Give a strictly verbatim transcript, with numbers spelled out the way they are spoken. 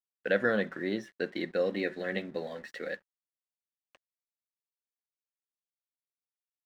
but everyone agrees that the ability of learning belongs to it.